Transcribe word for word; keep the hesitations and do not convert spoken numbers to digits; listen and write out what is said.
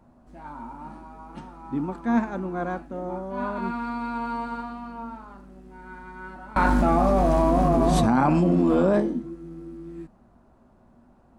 Di Mekah anu ngaraton samu euy